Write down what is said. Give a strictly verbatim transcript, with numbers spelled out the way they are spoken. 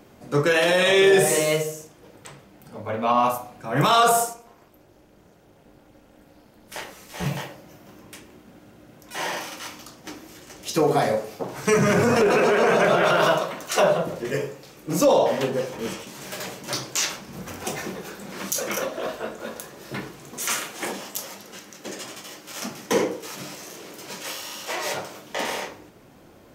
ドックでーす。頑張ります。頑張ります。人を変えよう。嘘。